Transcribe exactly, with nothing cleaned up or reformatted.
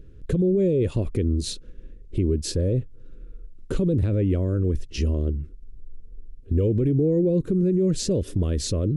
"Come away, Hawkins," he would say. "Come and have a yarn with John. Nobody more welcome than yourself, my son."